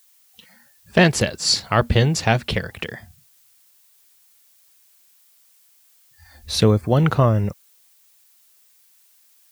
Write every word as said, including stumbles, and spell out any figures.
Fansets. Our pins have character. So if OneCon